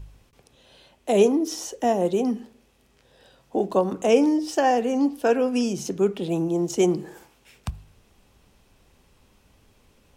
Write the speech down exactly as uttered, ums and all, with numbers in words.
Eins ærin. Hun kom eins ærin for å vise bort ringen sin.